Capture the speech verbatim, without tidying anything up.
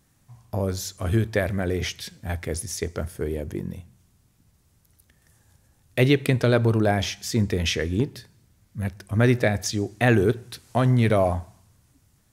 az a hőtermelést elkezdi szépen följebb vinni. Egyébként a leborulás szintén segít, mert a meditáció előtt annyira